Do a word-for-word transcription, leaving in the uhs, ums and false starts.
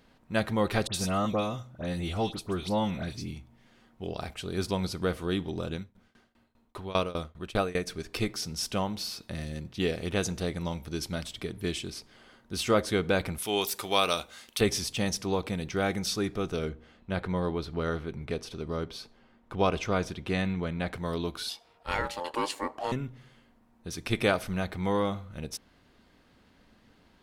Nakamura catches an armbar, and he holds it for as long as he, well, actually, as long as the referee will let him. Kawada retaliates with kicks and stomps, and yeah, it hasn't taken long for this match to get vicious. The strikes go back and forth. Kawada takes his chance to lock in a Dragon Sleeper, though Nakamura was aware of it and gets to the ropes. Kawada tries it again when Nakamura looks in. There's a kick out from Nakamura, and it's